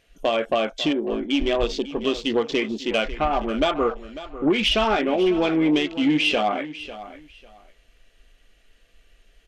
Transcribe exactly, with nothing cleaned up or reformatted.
five five two, or email us at publicity works agency dot com. Remember, we shine only when we make you shine.